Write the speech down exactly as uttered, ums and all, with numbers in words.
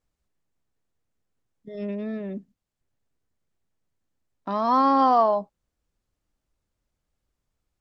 Ừ. Ồ.